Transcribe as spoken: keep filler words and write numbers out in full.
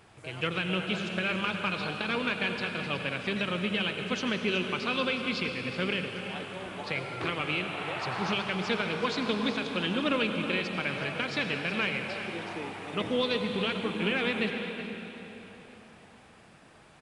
Que Jordan no quiso esperar más para saltar a una cancha tras la operación de rodilla a la que fue sometido el pasado veintisiete de febrero. Se encontraba bien y se puso la camiseta de Washington Wizards con el número veintitrés para enfrentarse a Denver Nuggets. No jugó de titular por primera vez desde